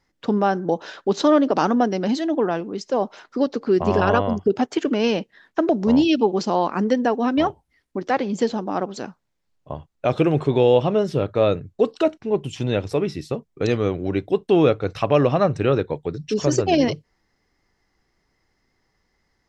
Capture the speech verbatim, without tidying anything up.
돈만 뭐 오천 원인가 만 원만 내면 해주는 걸로 알고 있어. 그것도 그 네가 알아본 아, 그 파티룸에 한번 어, 문의해보고서 안 된다고 하면 어, 우리 다른 인쇄소 한번 알아보자. 어. 야, 그러면 그거 하면서 약간 꽃 같은 것도 주는 약간 서비스 있어? 왜냐면 우리 꽃도 약간 다발로 하나는 드려야 될 것 같거든. 그 축하한다는 스승의 의미로.